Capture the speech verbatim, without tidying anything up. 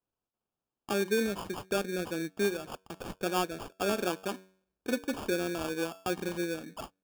Algunes cisternes antigues excavades a la roca proporcionen aigua als residents.